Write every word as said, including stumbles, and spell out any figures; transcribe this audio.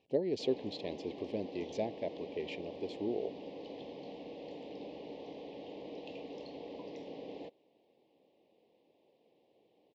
Various circumstances prevent the exact application of this rule.